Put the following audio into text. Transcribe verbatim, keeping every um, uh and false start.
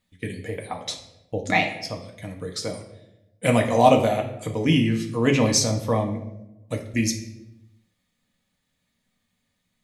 you're getting paid out. Ultimately. Right. That's how that kind of breaks down. And like a lot of that, I believe, originally stemmed from like these